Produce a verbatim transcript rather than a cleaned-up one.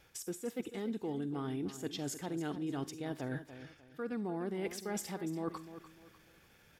specific end goal in mind, such as cutting out meat altogether. Furthermore, they expressed having more